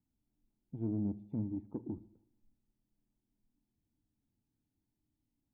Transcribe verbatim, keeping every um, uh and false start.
żeby mieć Cię blisko ust.